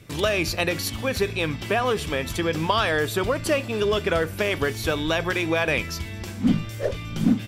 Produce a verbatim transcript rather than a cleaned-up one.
lace, and exquisite embellishments to admire, so we're taking a look at our favorite celebrity weddings.